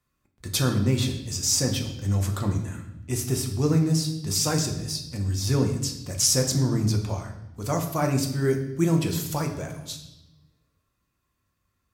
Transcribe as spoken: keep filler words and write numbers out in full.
Determination is essential in overcoming them. It's this willingness, decisiveness, and resilience that sets Marines apart. With our fighting spirit, we don't just fight battles.